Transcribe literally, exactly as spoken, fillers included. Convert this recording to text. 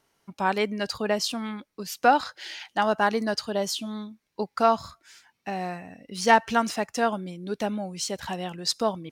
On parlait de notre relation au sport. Là, on va parler de notre relation au corps, heu, via plein de facteurs, mais notamment aussi à travers le sport, mais